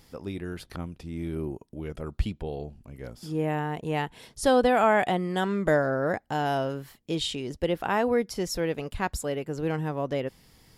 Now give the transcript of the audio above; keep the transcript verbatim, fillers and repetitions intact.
that leaders come to you with, or people, I guess? Yeah, yeah. So there are a number of issues, but if I were to sort of encapsulate it, because we don't have all day to